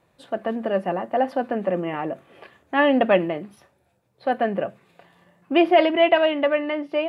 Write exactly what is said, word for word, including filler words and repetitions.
स्वतंत्र झाला, त्याला स्वातंत्र्य मिळालं. नाव इंडिपेंडन्स, स्वतंत्र. We celebrate our independence day